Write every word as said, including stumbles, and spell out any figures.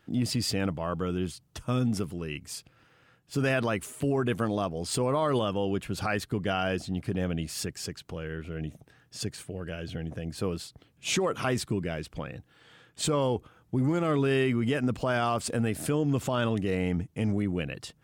U C Santa Barbara, there's tons of leagues. So they had like four different levels. So at our level, which was high school guys, and you couldn't have any six six players or any six four guys or anything. So it was short high school guys playing. So we win our league, we get in the playoffs, and they film the final game, and we win it.